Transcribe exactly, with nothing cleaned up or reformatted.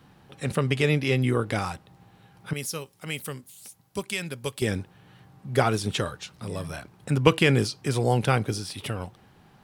and from beginning to end, you are God. I mean, so, I mean, from bookend to bookend, God is in charge. I love that. And the bookend is, is a long time because it's eternal.